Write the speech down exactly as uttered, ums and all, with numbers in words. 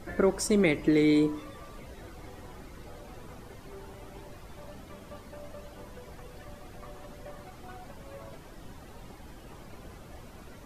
approximately,